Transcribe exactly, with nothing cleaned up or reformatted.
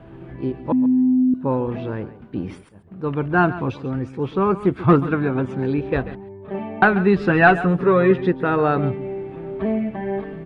i položaj pisca. Dobar dan, poštovani slušalci, pozdravljam vas Meliha Avdića. Ja sam upravo iščitala